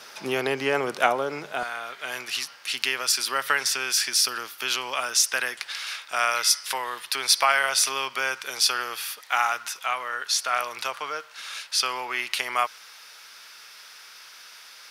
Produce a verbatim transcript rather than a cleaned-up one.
Neonadean with Alan, uh, and he, he gave us his references, his sort of visual aesthetic uh, for to inspire us a little bit and sort of add our style on top of it. So we came up